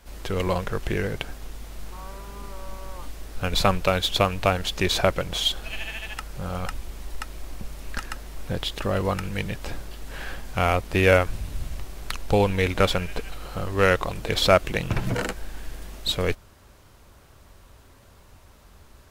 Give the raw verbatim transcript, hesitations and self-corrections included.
to a longer period. And sometimes sometimes this happens. Uh, let's try one minute. Uh, the uh, bone meal doesn't uh, work on the sapling, so it